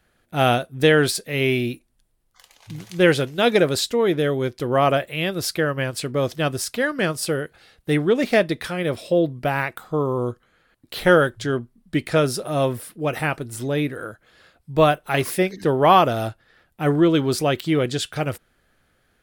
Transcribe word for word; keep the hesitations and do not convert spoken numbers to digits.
Uh, there's a there's a nugget of a story there with Dorada and the Scaramancer both. Now, the Scaramancer, they really had to kind of hold back her character because of what happens later. But I think Dorada, I really was like you. I just kind of